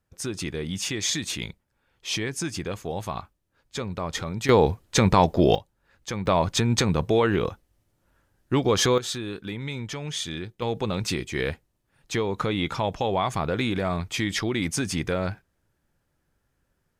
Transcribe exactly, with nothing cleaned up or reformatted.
自己的一切事情，学自己的佛法，证到成就，证到果，证到真正的般若。如果说是临命终时都不能解决，就可以靠破瓦法的力量去处理自己的